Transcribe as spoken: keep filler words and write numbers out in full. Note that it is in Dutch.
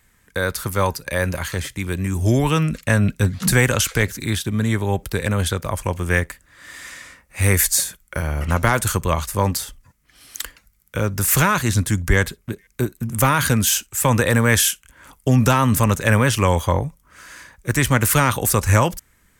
het geweld en de agressie die we nu horen. En het tweede aspect is de manier waarop de N O S dat de afgelopen week heeft uh, naar buiten gebracht. Want uh, de vraag is natuurlijk, Bert, uh, wagens van de N O S ontdaan van het N O S-logo. Het is maar de vraag of dat helpt.